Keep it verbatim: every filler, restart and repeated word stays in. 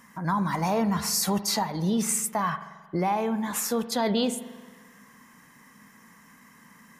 No, ma lei è una socialista, lei è una socialista.